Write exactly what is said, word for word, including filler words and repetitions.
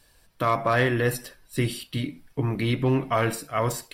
Dabei lässt sich die Umgebung als Ausgangspunkt